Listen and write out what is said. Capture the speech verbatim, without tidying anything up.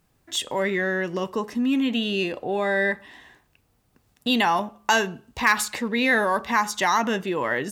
or your local community or, you know, a past career or past job of yours.